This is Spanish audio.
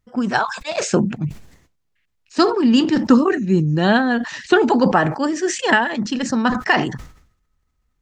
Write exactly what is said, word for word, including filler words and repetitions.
Cuidado en eso, po. Son muy limpios, todo ordenado. Son un poco parcos, eso sí, ah, en Chile son más cálidos.